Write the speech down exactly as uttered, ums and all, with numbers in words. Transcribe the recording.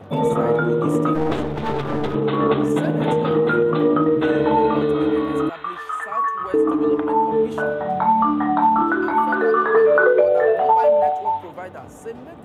inside to distinguish. Senate government will establish Southwest Development Commission and federal government or other mobile network providers.